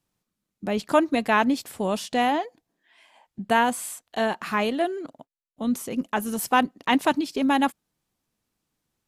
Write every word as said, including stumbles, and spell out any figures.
weil ich konnte mir gar nicht vorstellen, dass äh, Heilen uns, also das war einfach nicht in meiner